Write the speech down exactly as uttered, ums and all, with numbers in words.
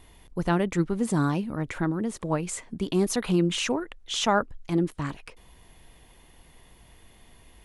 Without a droop of his eye or a tremor in his voice, the answer came short, sharp, and emphatic.